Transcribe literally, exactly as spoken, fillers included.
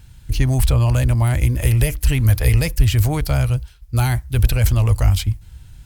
Je hoeft dan alleen nog maar in elektri- met elektrische voertuigen naar de betreffende locatie.